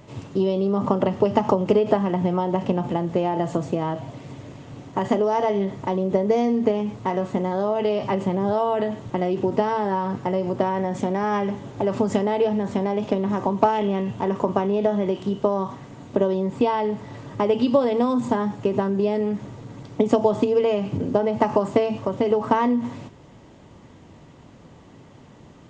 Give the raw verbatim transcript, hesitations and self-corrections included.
y venimos con respuestas concretas a las demandas que nos plantea la sociedad. A saludar al, al intendente, a los senadores, al senador, a la diputada, a la diputada nacional, a los funcionarios nacionales que hoy nos acompañan, a los compañeros del equipo provincial, al equipo de NOSA que también hizo posible. ¿Dónde está José? José Luján.